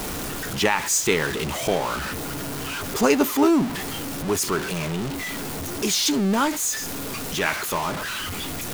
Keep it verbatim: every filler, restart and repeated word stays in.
Jack stared in horror. "Play the flute," whispered Annie. "Is she nuts?" Jack thought.